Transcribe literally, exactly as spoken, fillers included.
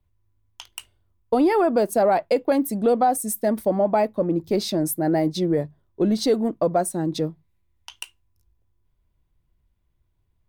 Onye webatara ekwentị Global System for Mobile Communications na Nigeria? Olusegun Obasanjo.